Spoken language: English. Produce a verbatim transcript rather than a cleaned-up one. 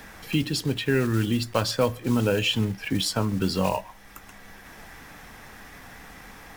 Fetus material released by self-immolation through some bizarre